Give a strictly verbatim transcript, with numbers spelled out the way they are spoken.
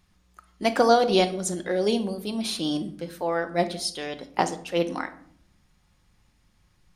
Nickelodeon was an early movie machine before it registered as a trademark.